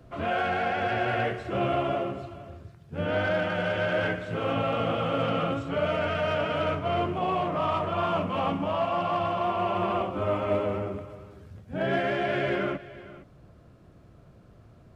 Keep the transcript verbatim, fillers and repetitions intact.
Texas, Texas, evermore our alma mater. Hail